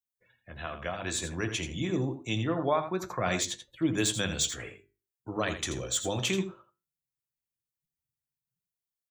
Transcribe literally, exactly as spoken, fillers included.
and how God is enriching you in your walk with Christ through this ministry. Write to us, won't you?